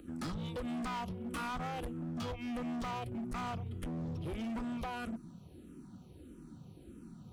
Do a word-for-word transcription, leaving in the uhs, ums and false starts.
Boom, boom, boom, boom, boom, boom, boom, boom.